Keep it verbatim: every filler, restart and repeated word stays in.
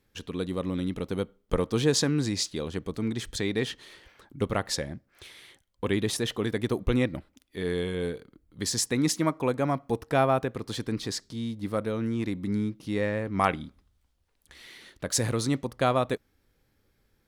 že tohle divadlo není pro tebe, protože jsem zjistil, že potom, když přejdeš do praxe, odejdeš z té školy, tak je to úplně jedno. Vy se stejně s těma kolegama potkáváte, protože ten český divadelní rybník je malý. Tak se hrozně potkáváte